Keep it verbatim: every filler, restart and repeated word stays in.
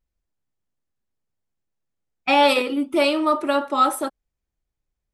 É, ele tem uma proposta